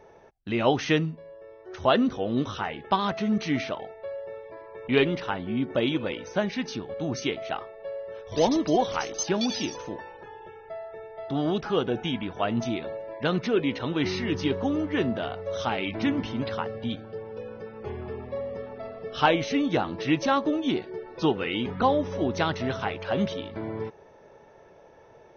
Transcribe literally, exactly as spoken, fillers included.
辽参，传统海八珍之首，原产于北纬三十九度线上，黄渤海交界处。独特的地理环境让这里成为世界公认的海珍品产地。海参养殖加工业作为高附加值海产品，